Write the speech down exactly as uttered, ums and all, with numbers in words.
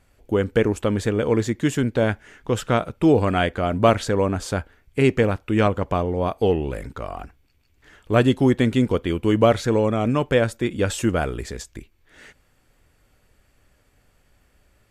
Joukkueen perustamiselle olisi kysyntää, koska tuohon aikaan Barcelonassa ei pelattu jalkapalloa ollenkaan. Laji kuitenkin kotiutui Barcelonaan nopeasti ja syvällisesti.